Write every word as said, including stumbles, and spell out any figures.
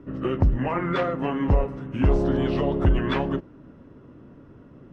Это моя one love, если не жалко немного.